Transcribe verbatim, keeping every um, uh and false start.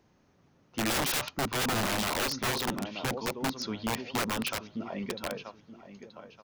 Die Mannschaften wurden in einer Auslosung in vier Gruppen zu je vier Mannschaften eingeteilt.